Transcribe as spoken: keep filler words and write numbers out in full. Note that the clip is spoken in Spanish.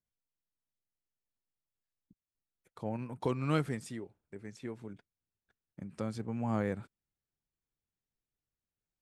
Con, con uno defensivo, defensivo full. Entonces vamos a ver.